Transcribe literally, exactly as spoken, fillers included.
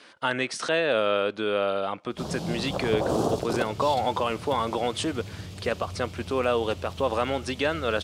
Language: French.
un extrait euh, de euh, un peu toute cette musique euh, que vous proposez encore, encore une fois un grand tube qui appartient plutôt là au répertoire vraiment d'Igan, la